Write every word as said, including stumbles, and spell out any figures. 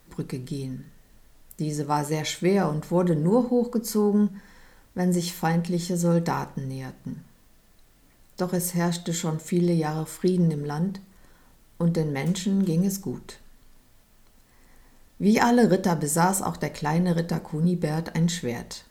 Brücke gehen. Diese war sehr schwer und wurde nur hochgezogen, wenn sich feindliche Soldaten näherten. Doch es herrschte schon viele Jahre Frieden im Land und den Menschen ging es gut. Wie alle Ritter besaß auch der kleine Ritter Kunibert ein Schwert,